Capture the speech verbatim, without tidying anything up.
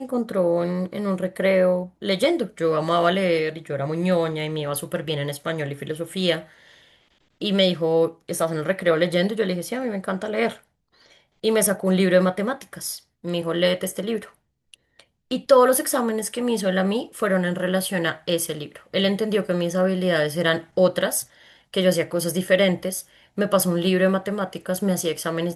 encontró en, en un recreo leyendo. Yo amaba leer y yo era muy ñoña y me iba súper bien en español y filosofía. Y me dijo, ¿estás en el recreo leyendo? Y yo le dije, sí, a mí me encanta leer. Y me sacó un libro de matemáticas. Me dijo, léete este libro. Y todos los exámenes que me hizo él a mí fueron en relación a ese libro. Él entendió que mis habilidades eran otras, que yo hacía cosas diferentes. Me pasó un libro de matemáticas, me hacía exámenes